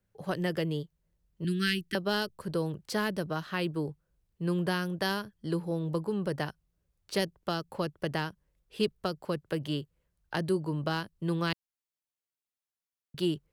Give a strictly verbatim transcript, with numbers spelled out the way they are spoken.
ꯍꯣꯠꯅꯒꯅꯤ꯫ ꯅꯨꯡꯉꯥꯏꯇꯕ ꯈꯨꯗꯣꯡꯆꯥꯗꯕ ꯍꯥꯏꯕꯨ ꯅꯨꯡꯗꯥꯡꯗ ꯂꯨꯍꯣꯡꯕꯒꯨꯝꯕꯗ ꯆꯠꯄ ꯈꯣꯠꯄꯗ ꯍꯤꯞꯄ ꯈꯣꯠꯄꯒꯤ ꯑꯗꯨꯒꯨꯝꯕ ꯅꯨꯡꯉꯥꯏ ꯒꯤ